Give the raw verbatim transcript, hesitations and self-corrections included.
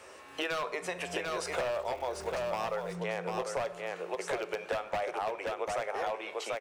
You know, it's interesting. You know, this car almost looks modern again. It looks like it could have been done by Audi. It looks like an Audi.